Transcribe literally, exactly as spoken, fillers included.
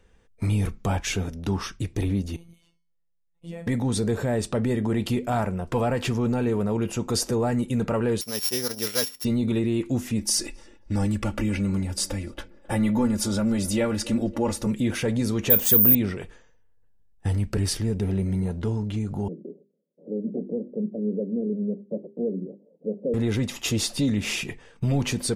Мир падших душ и привидений. Я бегу, задыхаясь, по берегу реки Арно, поворачиваю налево на улицу Кастеллани и направляюсь на север, держать в тени галереи Уффици. Но они по-прежнему не отстают. Они гонятся за мной с дьявольским упорством, и их шаги звучат все ближе. Они преследовали меня долгие годы. Своим упорством они загнали меня в подполье, заставили жить в чистилище, мучиться